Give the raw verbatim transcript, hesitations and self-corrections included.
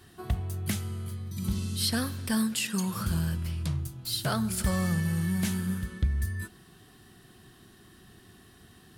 想当初和平相逢。